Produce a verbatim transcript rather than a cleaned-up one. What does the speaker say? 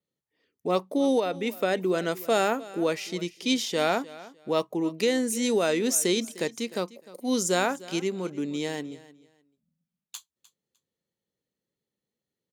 Wakuu wa B F A D wanafaa kuwashirikisha wakurugenzi wa U S A I D katika kukuza kilimo duniani.